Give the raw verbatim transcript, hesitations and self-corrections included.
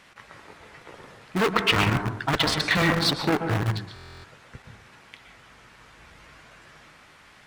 Look, Joe, I just cannot support that.